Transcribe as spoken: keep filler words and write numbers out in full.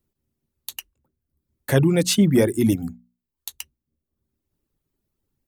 Kaduna Cibiyar Ilimi.